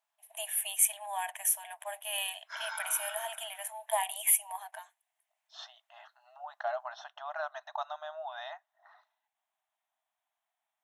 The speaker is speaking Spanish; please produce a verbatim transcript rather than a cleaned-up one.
difícil mudarte solo porque el precio de los alquileres son carísimos acá. Sí, es muy caro, por eso yo realmente cuando me mudé